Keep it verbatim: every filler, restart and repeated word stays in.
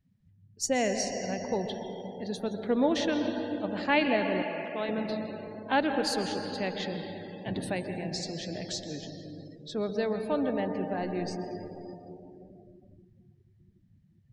says, and I quote, "It is for the promotion of a high level of employment, adequate social protection, and to fight against social exclusion." So if there were fundamental values